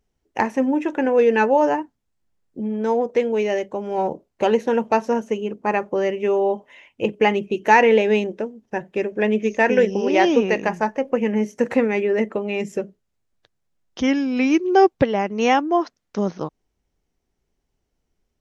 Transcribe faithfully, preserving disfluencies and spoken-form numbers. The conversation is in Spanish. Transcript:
Hace mucho que no voy a una boda, no tengo idea de cómo, cuáles son los pasos a seguir para poder yo eh, planificar el evento. O sea, quiero planificarlo y como ya tú te Sí, casaste, pues yo necesito que me ayudes con eso. qué lindo, planeamos todo.